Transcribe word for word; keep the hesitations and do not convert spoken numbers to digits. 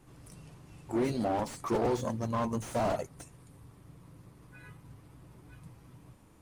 Green moss grows on the northern side.